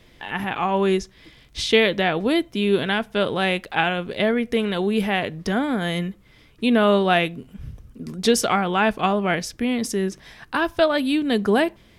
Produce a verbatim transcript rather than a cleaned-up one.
I had always shared that with you, and I felt like out of everything that we had done, you know, like just our life, all of our experiences, I felt like you neglect